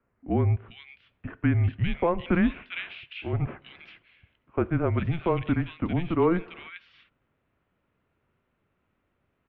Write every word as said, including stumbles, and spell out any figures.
Und ich bin Infanterist und ich weiß nicht, haben wir Infanteristen unter uns?